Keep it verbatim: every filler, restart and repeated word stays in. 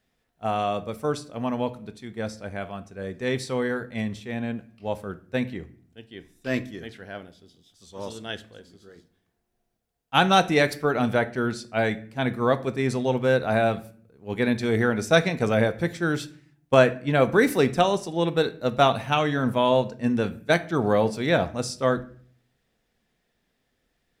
Uh, but first, I want to welcome the two guests I have on today, Dave Sawyer and Shannon Wolford. Thank you. Thank you. Thank you. Thanks for having us. This is, this is, awesome. This is a nice place. This is great. I'm not the expert on vectors. I kind of grew up with these a little bit. I have, we'll get into it here in a second because I have pictures. But, you know, briefly, tell us a little bit about how you're involved in the vector world. So, yeah, let's start.